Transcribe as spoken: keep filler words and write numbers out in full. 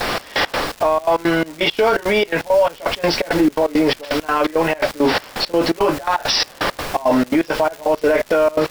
Um, be sure to read and follow instructions carefully before using Scrivener. We don't have to. So to load darts, um, use the firepower selector.